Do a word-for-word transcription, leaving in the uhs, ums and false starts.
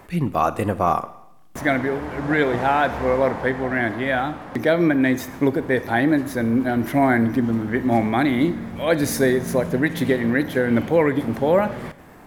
පෙන්වා දෙනවා. It's going to be really hard for a lot of people around here. The government needs to look at their payments and, and try and give them a bit more money. I just see it's like the rich are getting richer and the poor are getting poorer.